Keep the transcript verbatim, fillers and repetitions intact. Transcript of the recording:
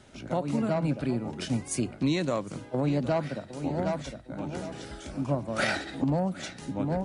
Popularni priručnici. Nije dobro. Ovo je dobro. Ovo je dobro. Govora. Moć. Moć.